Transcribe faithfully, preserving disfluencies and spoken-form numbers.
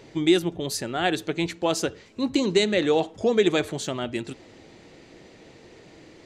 mesmo com os cenários, para que a gente possa entender melhor como ele vai funcionar dentro